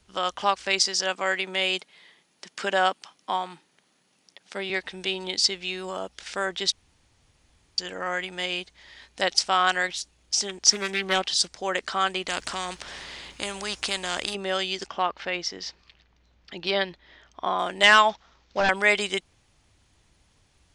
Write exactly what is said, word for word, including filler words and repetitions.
the clock faces that I've already made to put up um, for your convenience. If you uh, prefer just that are already made, that's fine, or send, send an email to support at conde dot com and we can uh, email you the clock faces. Again, uh, now what I'm ready to